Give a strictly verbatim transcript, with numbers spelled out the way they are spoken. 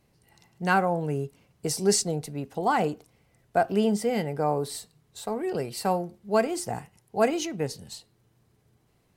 not only is listening to be polite, but leans in and goes, so really, so what is that? What is your business?